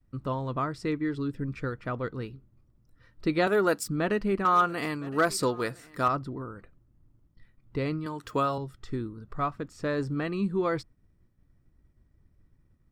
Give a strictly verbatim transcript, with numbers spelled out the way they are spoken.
All of Our Savior's Lutheran Church, Albert Lea. Together let's meditate on and meditate wrestle on with and... God's Word. Daniel twelve two. The prophet says, "Many who are